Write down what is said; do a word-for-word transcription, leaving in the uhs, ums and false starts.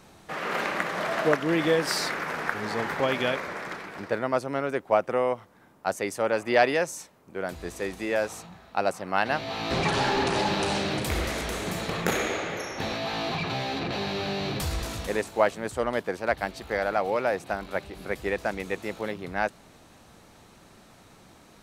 Rodriguez is on Fuego. Entreno más o menos de cuatro a seis horas diarias durante seis días a la semana. El squash no es solo meterse a la cancha y pegar a la bola, es tan, requiere también de tiempo en el gimnasio.